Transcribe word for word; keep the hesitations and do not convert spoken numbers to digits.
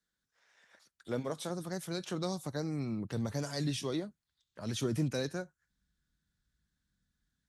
لما رحت اشتغلت في مكان فرنتشر ده، فكان كان مكان عالي شويه، عالي شويتين ثلاثه.